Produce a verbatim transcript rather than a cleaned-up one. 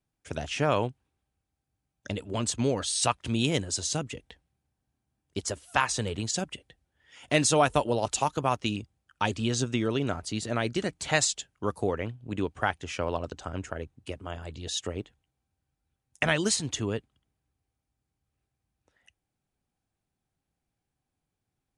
for that show, and it once more sucked me in as a subject. It's a fascinating subject. And so I thought, well, I'll talk about the ideas of the early Nazis, and I did a test recording. We do a practice show a lot of the time, try to get my ideas straight. And I listened to it,